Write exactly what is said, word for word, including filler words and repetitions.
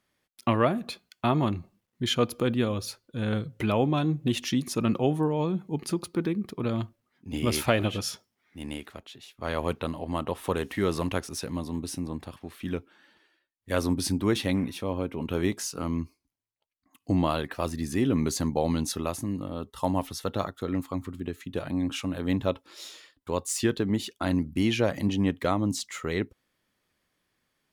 Alright. Amon, wie schaut's bei dir aus? Äh, Blaumann, nicht Jeans, sondern Overall, umzugsbedingt oder was Ne, Quatsch. Feineres? Ne, ne, Quatsch. Ich war ja heute dann auch mal doch vor der Tür. Sonntags ist ja immer so 'n bisschen so 'n Tag, wo viele, ja, so 'n bisschen durchhängen. Ich war heute unterwegs, ähm, um mal quasi die Seele 'n bisschen baumeln zu lassen. Äh, traumhaftes Wetter aktuell in Frankfurt, wie der Fiete eingangs schon erwähnt hat. Dort zierte mich ein beiger Engineered Garments Trail